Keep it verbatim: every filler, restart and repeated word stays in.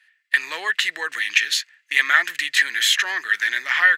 In lower keyboard ranges, the amount of detune is stronger than in the higher